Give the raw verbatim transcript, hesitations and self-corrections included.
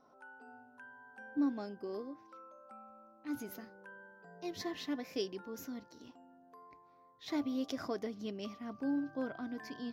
مامان گفت عزیزم امشب شب خیلی بزرگیه. شبیه که خدای مهربون قرآن رو تو این